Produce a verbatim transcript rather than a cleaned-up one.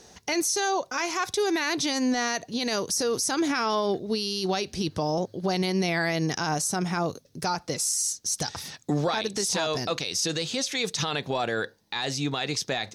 And so I have to imagine that, you know, so somehow we white people went in there and uh, somehow got this stuff. Right. How did this so, happen? Okay. So the history of tonic water, as you might expect,